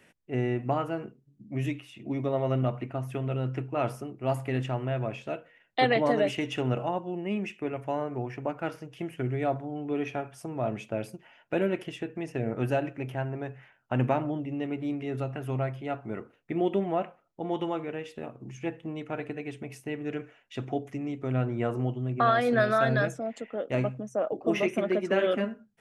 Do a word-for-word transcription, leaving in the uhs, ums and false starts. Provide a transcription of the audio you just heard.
E, bazen müzik uygulamalarının aplikasyonlarına tıklarsın, rastgele çalmaya başlar ve Evet, kulağına bir şey evet. çalınır. Aa, bu neymiş böyle falan, bir hoşa bakarsın, kim söylüyor ya, bunun böyle şarkısı mı varmış dersin. Ben öyle keşfetmeyi seviyorum. Özellikle kendimi, hani ben bunu dinlemeliyim diye zaten zoraki yapmıyorum. Bir modum var. O moduma göre işte rap dinleyip harekete geçmek isteyebilirim. İşte pop dinleyip böyle hani yaz moduna girersin Aynen aynen, vesaire. sana çok bak Yani mesela o o konuda sana şekilde katılıyorum. giderken